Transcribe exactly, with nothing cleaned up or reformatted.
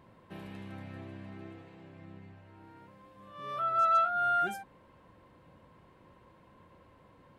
Yeah, uh, this